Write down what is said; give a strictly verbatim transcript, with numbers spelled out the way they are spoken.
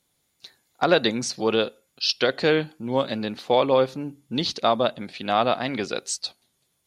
Allerdings wurde Stöckel nur in den Vorläufen, nicht aber im Finale eingesetzt.